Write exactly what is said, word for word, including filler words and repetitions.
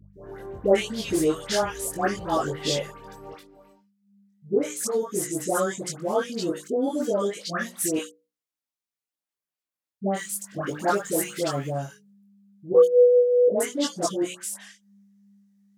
Thank you for your trust and partnership. This course is designed to provide you with all the knowledge and skills. Test and become a safe driver. With topics